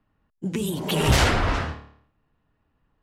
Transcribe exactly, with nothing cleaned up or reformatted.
Beacon.